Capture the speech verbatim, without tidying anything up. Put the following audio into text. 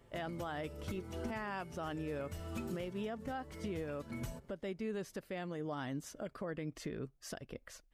and like keep tabs on you, maybe abduct you. But they do this to family lines, according to psychics.